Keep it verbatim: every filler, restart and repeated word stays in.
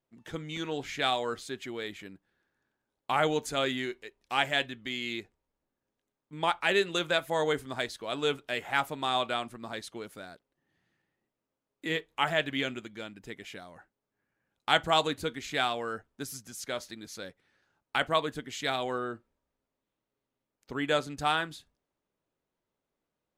communal shower situation, I will tell you, I had to be, my, I didn't live that far away from the high school. I lived a half a mile down from the high school, if that. It, I had to be under the gun to take a shower. I probably took a shower, this is disgusting to say, I probably took a shower three dozen times.